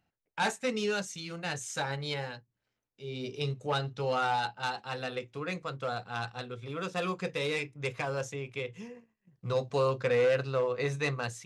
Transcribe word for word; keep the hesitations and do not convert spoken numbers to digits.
¿Has tenido así una hazaña eh, en cuanto a, a- a la lectura, en cuanto a, a- a los libros? Algo que te haya dejado así que no puedo creerlo, es demasiado.